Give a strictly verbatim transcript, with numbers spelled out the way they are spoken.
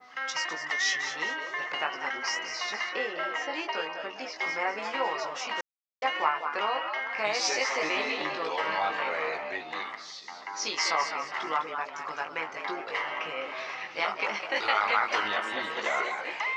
Ci scusi Cini, interpretato da lui stesso, e inserito in quel disco meraviglioso uscito nel duemilaquattro che è Sette veli intorno al re. Bellissimo. Sì, so che tu lo ami particolarmente, tu e anche... E anche... L'amate mia figlia.